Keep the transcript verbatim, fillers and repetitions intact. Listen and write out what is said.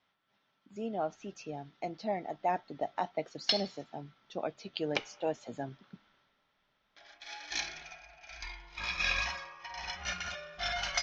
Zeno of Citium in turn adapted the ethics of cynicism to articulate Stoicism.